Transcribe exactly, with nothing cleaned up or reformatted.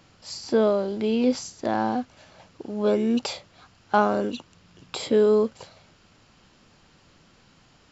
So Lisa went on to